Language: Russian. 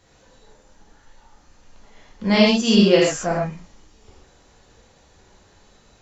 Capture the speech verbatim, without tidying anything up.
найди резко